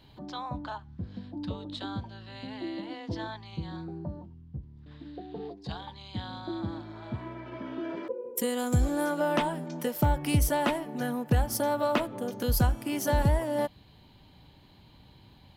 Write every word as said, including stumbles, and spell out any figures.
बातों का तू चांद वे जानिया जानिया। तेरा मिलना बड़ा इत्तेफाकी सा है, मैं हूँ प्यासा बहुत और तू साकी सा है।